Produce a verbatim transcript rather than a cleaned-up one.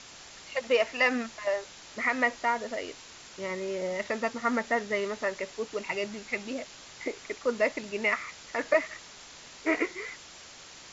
تحبي افلام آه، محمد سعد طيب؟ يعني افلام بتاعت محمد سعد زي مثلا كتكوت والحاجات دي بتحبيها؟ كتكوت ده في الجناح، عارفه؟